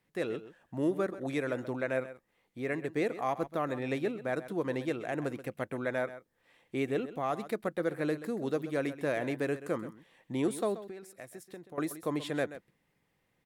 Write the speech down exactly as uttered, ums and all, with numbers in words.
மூவர் உயிரிழந்துள்ளனர். இரண்டு பேர் ஆபத்தான நிலையில் மருத்துவமனையில் அனுமதிக்கப்பட்டுள்ளனர். இதில் பாதிக்கப்பட்டவர்களுக்கு உதவி அளித்த அனைவருக்கும் new south Wales assistant police commissioner